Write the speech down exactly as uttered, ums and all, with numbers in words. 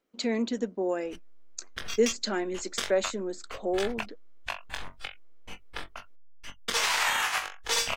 He turned to the boy. This time his expression was cold